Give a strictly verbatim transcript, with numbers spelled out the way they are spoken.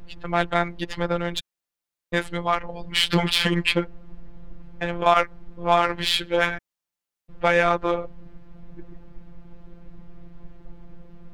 İhtimal ben gitmeden önce nezmi var olmuştum çünkü. Yani var, varmış ve bayağı da